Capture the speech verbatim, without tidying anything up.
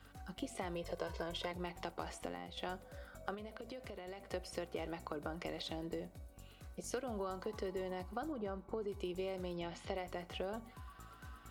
A kiszámíthatatlanság megtapasztalása, aminek a gyökere legtöbbször gyermekkorban keresendő. Egy szorongóan kötődőnek van ugyan pozitív élménye a szeretetről,